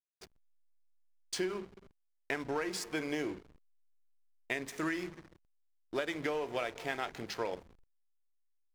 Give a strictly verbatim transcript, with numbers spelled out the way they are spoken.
Two, embrace the new. And three, letting go of what I cannot control.